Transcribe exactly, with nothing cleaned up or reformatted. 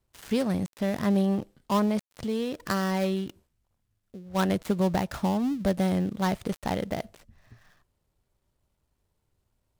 freelancer. I mean, honestly, I wanted to go back home, but then life decided that